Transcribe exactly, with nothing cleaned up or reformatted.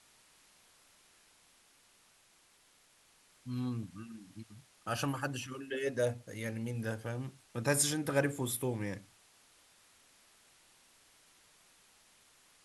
مم. مم. مم. عشان ما حدش يقول لي ايه ده، يعني مين ده، فاهم؟ ما تحسش انت غريب في وسطهم يعني.